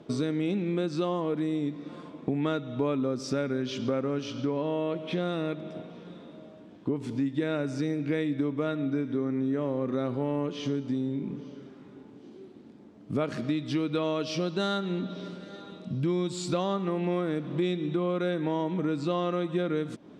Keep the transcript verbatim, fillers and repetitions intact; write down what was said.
زمین بذارید. اومد بالا سرش براش دعا کرد، گفت دیگه از این قید و بند دنیا رها شدیم. وقتی جدا شدن دوستان و محبین دور امام رضا رو گرفت.